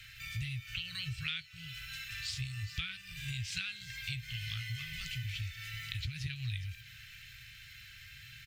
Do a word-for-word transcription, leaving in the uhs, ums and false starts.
de toro flaco, sin pan ni sal y tomando agua sucia. Eso decía Bolívar.